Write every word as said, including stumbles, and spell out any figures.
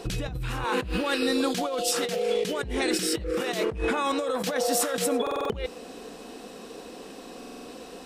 Death high, one in the wheelchair, one had a shit bag. I don't know the rest, just heard somebody.